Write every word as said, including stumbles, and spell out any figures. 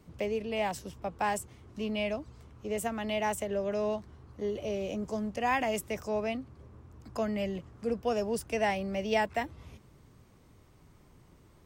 pedirle a sus papás dinero y de esa manera se logró eh, encontrar a este joven con el grupo de búsqueda inmediata.